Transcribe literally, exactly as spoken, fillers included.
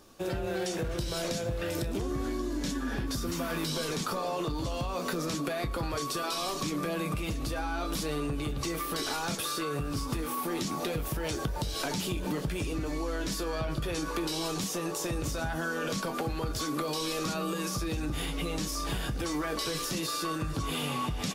Somebody better call the law, cause I'm back on my job. You better get jobs and get different options. Different, different. I keep repeating the word, so I'm pimping one sentence I heard a couple months ago, and I listen. Hence the repetition.